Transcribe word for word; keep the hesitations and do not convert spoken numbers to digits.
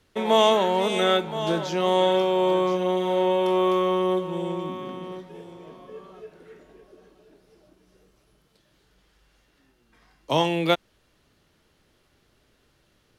ماند به جان آنقدر